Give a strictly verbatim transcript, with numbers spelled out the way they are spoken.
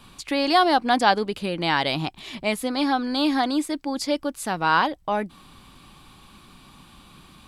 Australia में अपना जादू बिखेरने आ रहे हैं। ऐसे में हमने हनी से पूछे कुछ सवाल और